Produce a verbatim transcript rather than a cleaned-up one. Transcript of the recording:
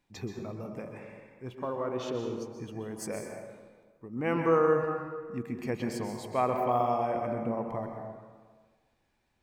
Dude, I love that. That's part of why this show is, is where it's at. Remember, you can catch us on Spotify, Underdog Podcast.